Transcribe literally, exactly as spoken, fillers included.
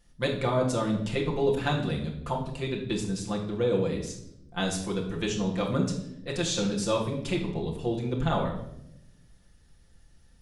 Red Guards are incapable of handling a complicated business like the railways. As for the provisional government, it has shown itself incapable of holding the power.